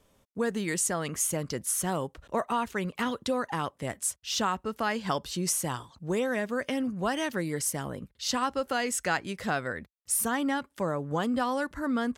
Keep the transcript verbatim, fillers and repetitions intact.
Whether you're selling scented soap or offering outdoor outfits, Shopify helps you sell. Wherever and whatever you're selling, Shopify's got you covered. Sign up for a one dollar per month